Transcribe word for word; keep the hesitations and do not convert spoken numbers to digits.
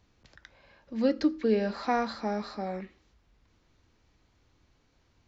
вы тупые ха ха ха